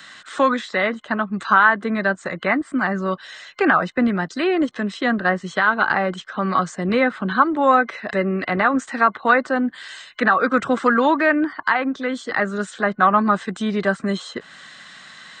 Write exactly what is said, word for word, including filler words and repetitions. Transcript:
vorgestellt. Ich kann noch ein paar Dinge dazu ergänzen. Also genau, ich bin die Madeleine, ich bin vierunddreißig Jahre alt, ich komme aus der Nähe von Hamburg, bin Ernährungstherapeutin, genau, Ökotrophologin eigentlich. Also das vielleicht auch nochmal für die, die das nicht